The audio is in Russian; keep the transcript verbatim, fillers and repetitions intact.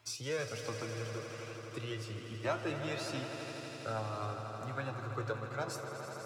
Это что-то между третьей и пятой версией. А, непонятно, какой там экран